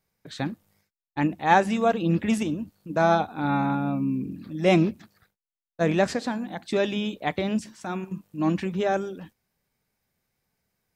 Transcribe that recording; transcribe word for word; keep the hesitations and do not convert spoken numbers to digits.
and as you are increasing the um, length, the relaxation actually attains some non-trivial